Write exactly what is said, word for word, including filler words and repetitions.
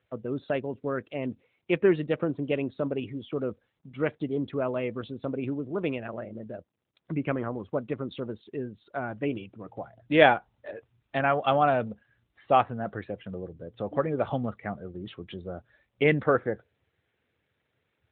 how those cycles work, and if there's a difference in getting somebody who's sort of drifted into L A versus somebody who was living in L A and ended up becoming homeless, what different service is uh, they need to require. Yeah, and I, I want to soften that perception a little bit. So according to the homeless count, at least, which is a imperfect